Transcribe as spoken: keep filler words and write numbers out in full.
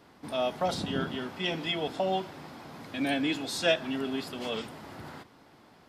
Uh, press your, your P M D will hold, and then these will set when you release the load.